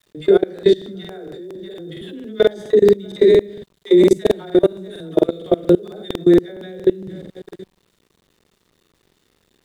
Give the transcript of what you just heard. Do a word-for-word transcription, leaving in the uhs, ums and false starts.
Bir arkadaşım geldi. Bütün üniversitelerin bir kere deneysel hayvan laboratuvarları var ve bu veterinerlerin